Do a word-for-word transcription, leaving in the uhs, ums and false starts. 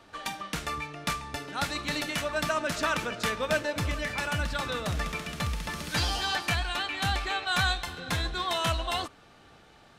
نبی گلی که گوبنده همه چار برچه گوبنده بکن یک حیرانه شابه و